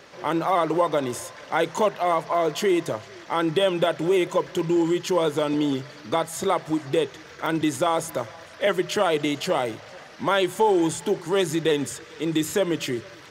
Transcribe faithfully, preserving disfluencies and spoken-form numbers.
and all wagonists. I cut off all traitor, and them that wake up to do rituals on me got slapped with death and disaster. Every try they try. My foes took residence in the cemetery.